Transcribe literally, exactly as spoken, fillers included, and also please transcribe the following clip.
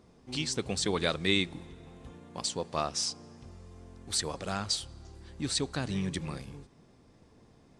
Conquista com seu olhar meigo, com a sua paz, o seu abraço e o seu carinho de mãe.